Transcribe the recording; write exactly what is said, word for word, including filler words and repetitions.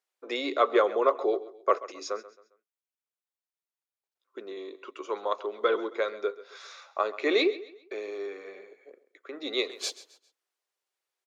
D abbiamo Monaco Partizan. Quindi tutto sommato un bel weekend anche lì. E quindi niente.